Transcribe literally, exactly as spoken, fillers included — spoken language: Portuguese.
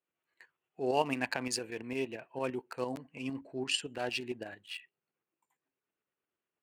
O homem na camisa vermelha olha o cão em um curso da agilidade.